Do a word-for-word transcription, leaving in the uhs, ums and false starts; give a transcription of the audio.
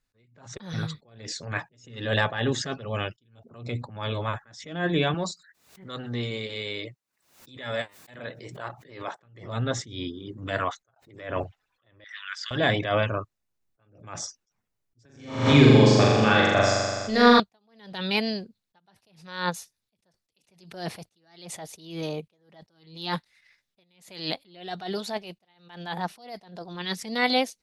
estas en las Ajá. cuales una especie de Lollapalooza, pero bueno, el Quilmes Rock es como algo más nacional, digamos, donde ir a ver estas eh, bastantes bandas y ver bastante, ver en vez de una sola, ir a ver bastantes más. No sé si has ido vos a alguna de estas. No, está bueno, también capaz que es más estos- este tipo de festivales así de que dura todo el día. Tenés el Lollapalooza que traen bandas de afuera, tanto como nacionales.